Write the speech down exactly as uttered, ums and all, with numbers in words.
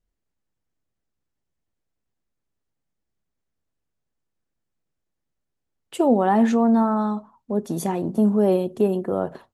就我来说呢，我底下一定会垫一个